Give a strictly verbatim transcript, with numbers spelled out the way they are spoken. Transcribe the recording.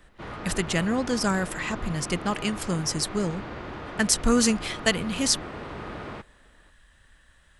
if the general desire for happiness did not influence his will, and supposing that in his